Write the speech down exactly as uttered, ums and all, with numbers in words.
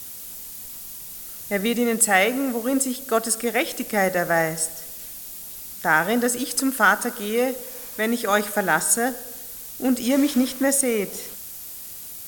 Er wird ihnen zeigen, worin sich Gottes Gerechtigkeit erweist. Darin, dass ich zum Vater gehe, wenn ich euch verlasse und ihr mich nicht mehr seht.